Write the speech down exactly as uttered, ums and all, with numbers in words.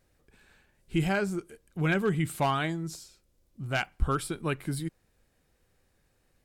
he has, whenever he finds that person, like, because you